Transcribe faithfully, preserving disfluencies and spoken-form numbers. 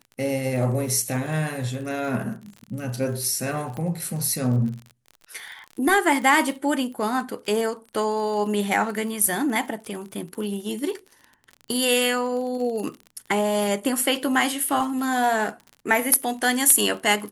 é, algum estágio na, na tradução? Como que funciona? Na verdade, por enquanto, eu tô me reorganizando, né, para ter um tempo livre. E eu é, tenho feito mais de forma mais espontânea, assim. Eu pego